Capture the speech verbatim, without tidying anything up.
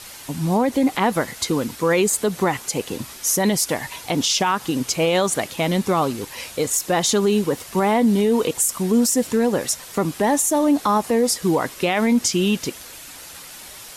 more than ever to embrace the breathtaking, sinister, and shocking tales that can enthrall you, especially with brand new exclusive thrillers from best-selling authors who are guaranteed to